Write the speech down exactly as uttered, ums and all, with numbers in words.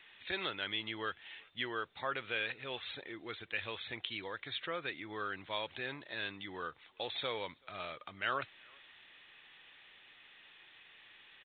Finland. I mean, you were you were part of the Hels- was it the Helsinki Orchestra that you were involved in, and you were also a, a, a marathon.